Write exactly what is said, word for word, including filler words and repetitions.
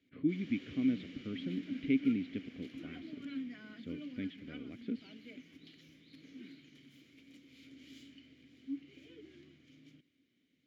who you become as a person taking these difficult classes. So thanks for that, Alexis.